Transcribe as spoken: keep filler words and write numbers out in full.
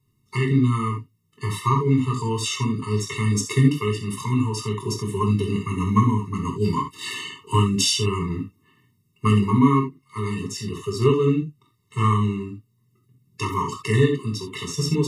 eigener Erfahrung heraus schon als kleines Kind, weil ich in einem Frauenhaushalt groß geworden bin mit meiner Mama und meiner Oma. Und ähm, meine Mama, alleinerziehende Friseurin, ähm, da war auch Geld und so Klassismus